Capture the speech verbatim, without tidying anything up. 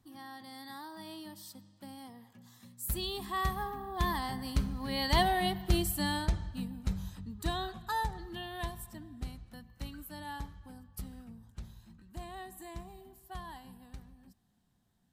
Out and I'll lay your shit bare. See how I leave with every piece of you. Don't underestimate the things that I will do. There's a fire